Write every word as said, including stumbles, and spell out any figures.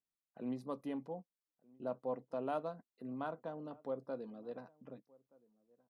Al mismo tiempo, la portalada enmarca una puerta de madera recta.